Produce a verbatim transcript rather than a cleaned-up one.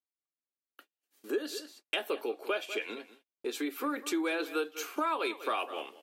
This ethical question is referred to as the trolley problem.